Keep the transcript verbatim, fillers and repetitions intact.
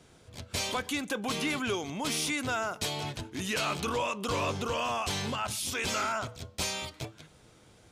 Покиньте будівлю, мужчина. Я дро, дро, дро, машина.